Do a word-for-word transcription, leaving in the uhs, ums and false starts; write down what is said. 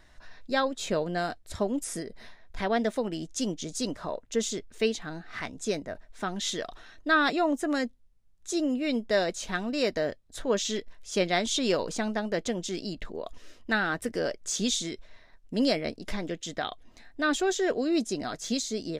要求呢从此台湾的凤梨禁止进口，这是非常罕见的方式哦。那用这么禁运的强烈的措施，显然是有相当的政治意图哦。那这个其实明眼人一看就知道。那说是无预警哦，其实也